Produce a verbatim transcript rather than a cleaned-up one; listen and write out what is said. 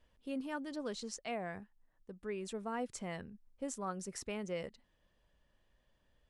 He inhaled the delicious air. The breeze revived him. His lungs expanded.